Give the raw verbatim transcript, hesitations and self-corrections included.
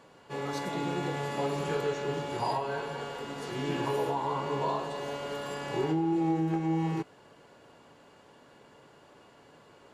पंचदशोऽध्याय श्रीभगवानुवाच।